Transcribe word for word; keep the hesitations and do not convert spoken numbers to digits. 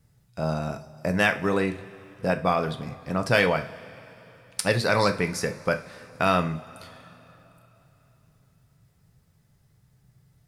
Uh, and that really, that bothers me. And I'll tell you why. I just, I don't like being sick, but, um,